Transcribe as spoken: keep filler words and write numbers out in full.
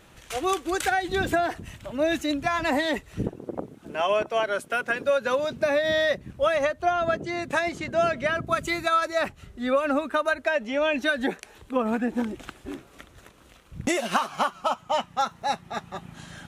હવે ભૂત આવી ગયું છે, અમે ચિંતા નહીં. હવે તો આ રસ્તા થઈને તો જવું જ નહીં. ઓય હેતરા વચ્ચે થઈ સીધો ઘેર પહોંચી જવા દે. જીવન હું ખબર કે જીવન છે જો બોલો દે તમે.